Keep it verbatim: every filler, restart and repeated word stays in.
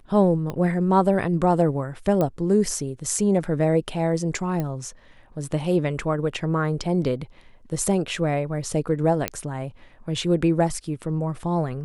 Home, where her mother and brother were, Philip, Lucy, the scene of her very cares and trials, was the haven toward which her mind tended, the sanctuary where sacred relics lay, where she would be rescued from more falling.